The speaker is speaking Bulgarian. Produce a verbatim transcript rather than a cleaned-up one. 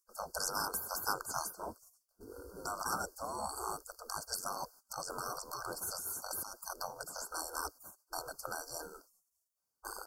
през времето стана част от на времето, като бях писал този малък сборник с дългата весна и над името на един